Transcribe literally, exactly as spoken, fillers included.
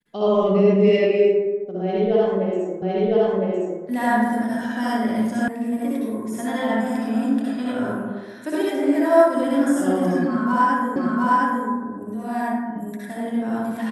اه بجد يا ريت تغيري لي احداث تغيري لي احداث. لا بتبقى تحفة، السنة اللي فاتت والسنة اللي قبلها كمان كانت حلوة أوي. فكرة إن احنا بقى كلنا نصيف مع بعض مع بعض واللي هو نتخيل بقى ونضحك